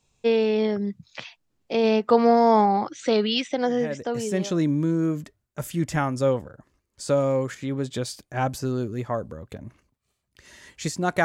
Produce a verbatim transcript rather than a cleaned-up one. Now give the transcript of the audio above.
eh, eh, cómo se viste, no sé si has visto videos. Essentially moved a few towns over. So she was just absolutely heartbroken. She snuck out